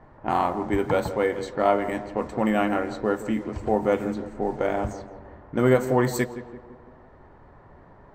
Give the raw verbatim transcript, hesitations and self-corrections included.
uh, would be the best way of describing it. It's about twenty-nine hundred square feet with four bedrooms and four baths. And then we got forty-six